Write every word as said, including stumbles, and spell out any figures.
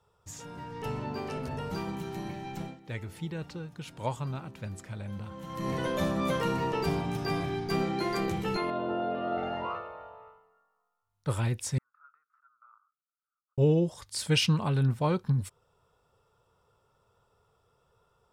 Der gefiederte, gesprochene Adventskalender. dreizehnter Dezember. Hoch zwischen allen Wolken.